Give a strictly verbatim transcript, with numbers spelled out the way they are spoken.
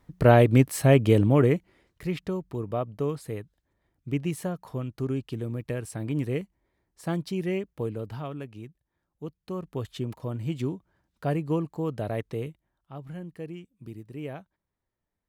ᱯᱨᱟᱭ ᱢᱤᱛᱥᱟᱭ ᱜᱮᱞ ᱢᱚᱲᱮ ᱠᱷᱨᱤᱥᱴᱚᱯᱩᱨᱵᱟᱵᱫᱚ ᱥᱮᱫ ᱵᱤᱫᱤᱥᱟ ᱠᱷᱚᱱ ᱛᱩᱨᱩᱭ ᱠᱤᱞᱳᱢᱤᱴᱟᱨ ᱥᱟᱸᱜᱤᱧᱨᱮ ᱥᱟᱸᱪᱤ ᱨᱮ ᱯᱳᱭᱞᱳ ᱫᱷᱟᱣ ᱞᱟᱹᱜᱤᱫ ᱩᱛᱛᱚᱨᱼᱯᱚᱥᱪᱤᱢ ᱠᱷᱚᱱ ᱦᱤᱡᱩᱜ ᱠᱟᱹᱨᱤᱜᱚᱞ ᱠᱚ ᱫᱟᱨᱟᱭᱛᱮ ᱟᱵᱷᱨᱟᱱ ᱠᱟᱹᱨᱤ ᱵᱤᱨᱤᱫ ᱨᱮᱭᱟᱜ